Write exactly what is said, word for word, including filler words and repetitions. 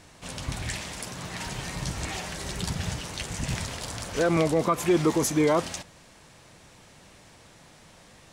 Là, mon quantité de l'eau considérable.